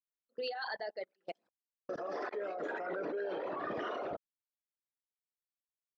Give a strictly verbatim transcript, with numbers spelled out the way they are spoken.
शुक्रिया अदा करती है। आपके आस्थाने पे